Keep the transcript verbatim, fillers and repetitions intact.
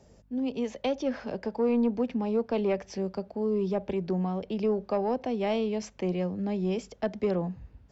Ну, из этих какую-нибудь мою коллекцию, какую я придумал, или у кого-то я ее стырил, но есть, отберу.